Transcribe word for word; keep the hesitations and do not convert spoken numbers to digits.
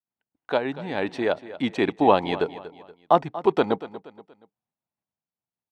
കഴിഞ്ഞയാഴ്ചയാ ഈ ചെരുപ്പ് വാങ്ങിയത്. അതിപ്പോ തന്നെ